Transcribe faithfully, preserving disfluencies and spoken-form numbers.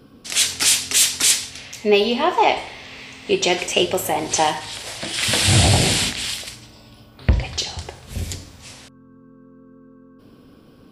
And there you have it, your jug table centre.